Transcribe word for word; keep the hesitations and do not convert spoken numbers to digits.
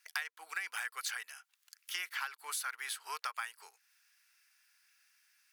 आइपुग्नै भएको छैन। के खालको सर्भिस हो तपाईको?